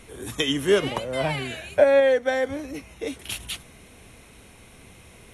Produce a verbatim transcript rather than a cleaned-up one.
You feel me? All right. Hey, baby.